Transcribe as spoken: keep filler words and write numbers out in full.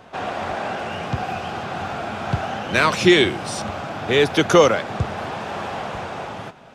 Now Hughes. Here's Doucouré.